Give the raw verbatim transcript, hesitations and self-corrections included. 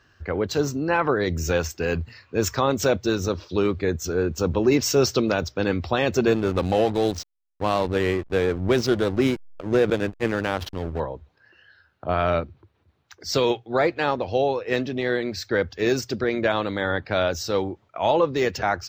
which has never existed. This concept is a fluke. It's a, it's a belief system that's been implanted into the Moguls while the, the wizard elite live in an international world. Uh, so right now, the whole engineering script is to bring down America. So all of the attacks